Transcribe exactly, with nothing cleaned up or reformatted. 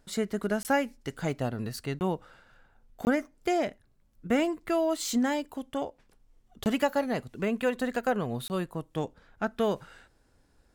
教えてくださいって書いてあるんですけど、これって勉強をしないこと、取り掛かれないこと、勉強に取り掛かるのが遅いこと、あと